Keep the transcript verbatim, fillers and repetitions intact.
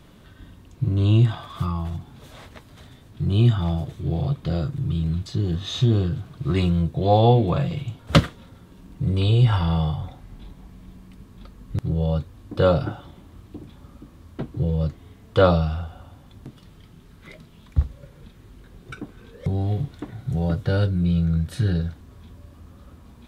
你好，你好，我的名字是林国伟。你好，我的，我的，我我的名字。